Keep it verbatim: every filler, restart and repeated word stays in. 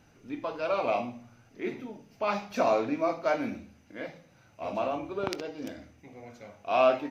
di Pagar Alam itu pacal dimakan ini, eh? Ah, malam kedua katanya. Ah,